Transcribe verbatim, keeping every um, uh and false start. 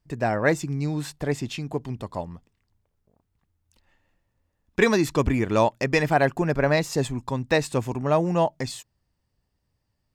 da racing news trecentosessantacinque punto com. Prima di scoprirlo, è bene fare alcune premesse sul contesto Formula uno e su